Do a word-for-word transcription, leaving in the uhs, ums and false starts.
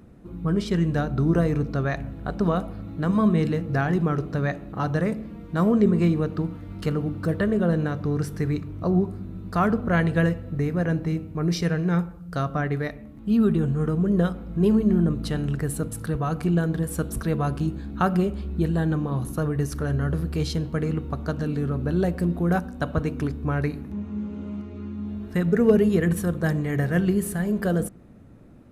ಮನುಷ್ಯರಿಂದ ದೂರ ಇರುತ್ತವೆ ಅಥವಾ ನಮ್ಮ ಮೇಲೆ ದಾಳಿ ಮಾಡುತ್ತವೆ. ಆದರೆ ನಾವು ನಿಮಗೆ ಇವತ್ತು ಕೆಲವು ಘಟನೆಗಳನ್ನು ತೋರಿಸ್ತೀವಿ. ಅವು ಕಾಡು ಪ್ರಾಣಿಗಳೇ ದೇವರಂತೆ ಮನುಷ್ಯರನ್ನು ಕಾಪಾಡಿವೆ. ಈ ವಿಡಿಯೋ ನೋಡೋ ಮುನ್ನ ನೀವಿನ್ನೂ ನಮ್ಮ ಚಾನಲ್ಗೆ ಸಬ್ಸ್ಕ್ರೈಬ್ ಆಗಿಲ್ಲ ಅಂದರೆ ಸಬ್ಸ್ಕ್ರೈಬ್ ಆಗಿ, ಹಾಗೆ ಎಲ್ಲ ನಮ್ಮ ಹೊಸ ವಿಡಿಯೋಸ್ಗಳ ನೋಟಿಫಿಕೇಷನ್ ಪಡೆಯಲು ಪಕ್ಕದಲ್ಲಿರೋ ಬೆಲ್ ಐಕನ್ ಕೂಡ ತಪ್ಪದೇ ಕ್ಲಿಕ್ ಮಾಡಿ. ಫೆಬ್ರವರಿ ಎರಡು ಸಾವಿರದ ಹನ್ನೆರಡರಲ್ಲಿ ಸಾಯಂಕಾಲ